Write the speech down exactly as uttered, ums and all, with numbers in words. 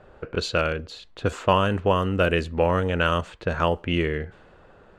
episodes to find one that is boring enough to help you